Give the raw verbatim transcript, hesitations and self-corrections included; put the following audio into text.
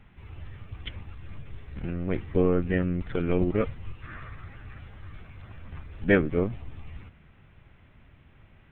and wait for them to load up. There we go.